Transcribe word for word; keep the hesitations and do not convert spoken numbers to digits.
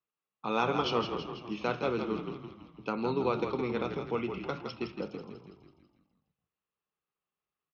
Alarma sortu, gizartea beldurtu, eta modu bateko migrazio politika justifikatzeko.